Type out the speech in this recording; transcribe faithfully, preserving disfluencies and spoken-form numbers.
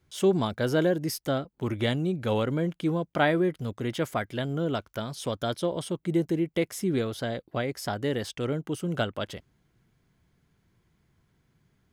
So म्हाका जाल्यार दिसता, भुरग्यांनी गव्हर्मेंट किंवा प्रायव्हेट नोकरेच्या फाटल्यान न लागतां स्वताचो असो कितें तरी टॅक्सी वेवसाय वा एक सादें रेस्टॉरंट पसून घालपाचें.